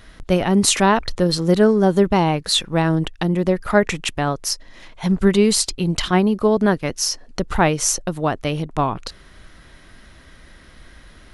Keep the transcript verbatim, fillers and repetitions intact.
They unstrapped those little leather bags round under their cartridge belts and produced in tiny gold nuggets the price of what they had bought.